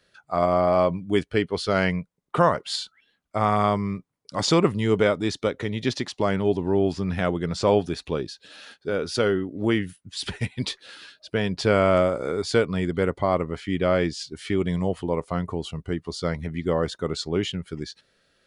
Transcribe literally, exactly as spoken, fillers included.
um, with people saying, "Cripes, um, I sort of knew about this, but can you just explain all the rules and how we're going to solve this, please?" Uh, so we've spent spent uh, certainly the better part of a few days fielding an awful lot of phone calls from people saying, "Have you guys got a solution for this?"